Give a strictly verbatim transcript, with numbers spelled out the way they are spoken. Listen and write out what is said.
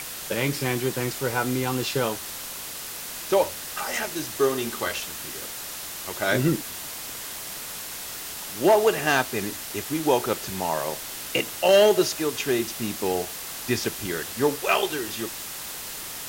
Thanks, Andrew. Thanks for having me on the show. So I have this burning question for you, okay? Mm-hmm. What would happen if we woke up tomorrow and all the skilled trades people disappeared? Your welders, your